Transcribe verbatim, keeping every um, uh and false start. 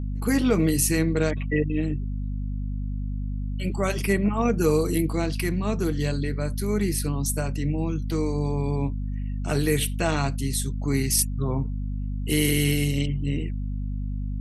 Quello mi sembra che in qualche modo, in qualche modo gli allevatori sono stati molto allertati su questo e